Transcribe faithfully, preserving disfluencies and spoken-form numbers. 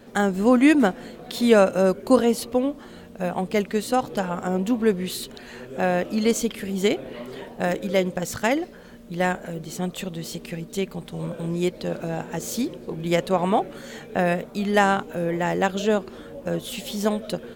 un volume qui euh, correspond euh, en quelque sorte à un double bus. Euh, il est sécurisé, euh, il a une passerelle, il a euh, des ceintures de sécurité quand on, on y est euh, assis, obligatoirement. Euh, il a euh, la largeur euh, suffisante